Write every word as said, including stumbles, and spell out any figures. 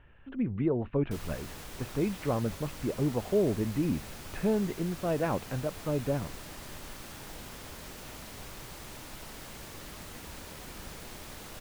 To be real photoplays, the stage dramas must be overhauled indeed, turned inside out and upside down.